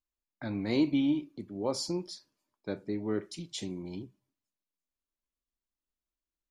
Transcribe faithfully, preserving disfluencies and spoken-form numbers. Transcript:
And maybe it wasn't that they were teaching me.